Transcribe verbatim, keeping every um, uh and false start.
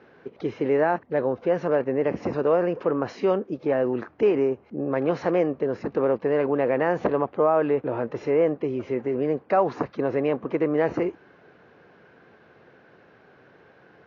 que se le da la confianza para tener acceso a toda la información y que adultere mañosamente, ¿no es cierto?, para obtener alguna ganancia, lo más probable, los antecedentes, y se determinen causas que no tenían por qué terminarse